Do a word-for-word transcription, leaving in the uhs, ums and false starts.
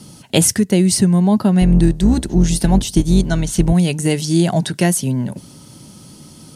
Est-ce que tu as eu ce moment quand même de doute où justement tu t'es dit non mais c'est bon, il y a Xavier, en tout cas c'est une